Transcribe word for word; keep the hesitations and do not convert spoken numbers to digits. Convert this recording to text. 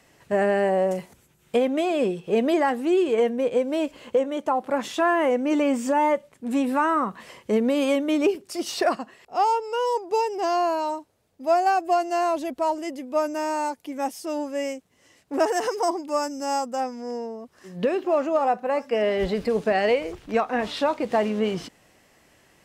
euh, aimer, aimer la vie, aimer, aimer, aimer ton prochain, aimer les êtres vivants, aimer, aimer les petits chats. Oh mon bonheur! Voilà bonheur, j'ai parlé du bonheur qui m'a sauvée. Voilà mon bonheur d'amour. Deux, trois jours après que j'ai été opérée, il y a un chat qui est arrivé ici.